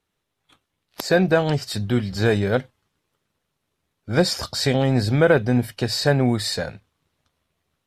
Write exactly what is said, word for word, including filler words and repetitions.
Sanda i tetteddu Lezzayer? D asteqsi i nezmer ad d-nefk ass-a n wussan.